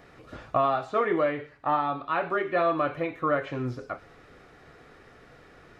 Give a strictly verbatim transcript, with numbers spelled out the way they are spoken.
Uh, so anyway, um, I break down my paint corrections